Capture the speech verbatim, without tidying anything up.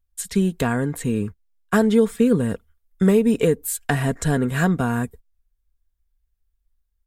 guarantee. And you'll feel it. Maybe it's a head-turning handbag,